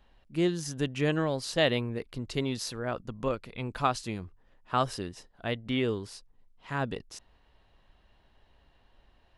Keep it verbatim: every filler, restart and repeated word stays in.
gives the general setting that continues throughout the book in costume, houses, ideals, habits.